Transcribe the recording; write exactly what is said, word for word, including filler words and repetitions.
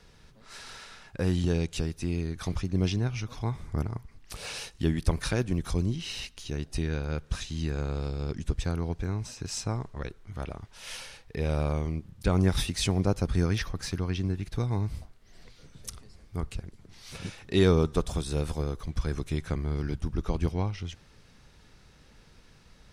Et, qui a été Grand Prix de l'Imaginaire, je crois. Voilà. Il y a eu Tancred, une Uchronie, qui a été euh, prix euh, Utopia à l'européen, c'est ça? Oui, voilà. Et euh, dernière fiction en date, a priori, je crois que c'est L'Origine des Victoires. Hein. Ok. Et euh, d'autres œuvres qu'on pourrait évoquer, comme euh, Le Double Corps du Roi. Je...